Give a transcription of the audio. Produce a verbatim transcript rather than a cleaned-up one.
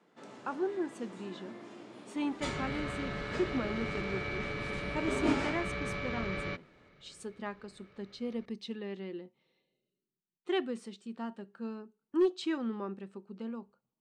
având însă grijă să intercaleze cât mai multe lucruri care să întărească speranțele și să treacă sub tăcere pe cele rele. Trebuie să știi, tată, că nici eu nu m-am prefăcut deloc.